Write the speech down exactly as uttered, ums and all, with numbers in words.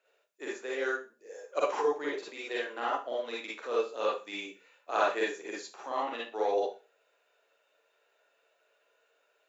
is there appropriate to be there not only because of the uh, his his prominent role